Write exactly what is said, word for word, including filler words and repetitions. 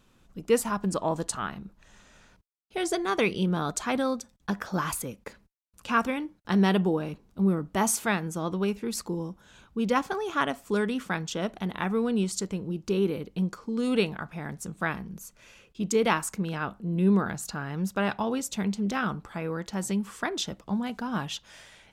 Like, this happens all the time. Here's another email titled, A Classic. Catherine, I met a boy, and we were best friends all the way through school. We definitely had a flirty friendship, and everyone used to think we dated, including our parents and friends. He did ask me out numerous times, but I always turned him down, prioritizing friendship. Oh my gosh.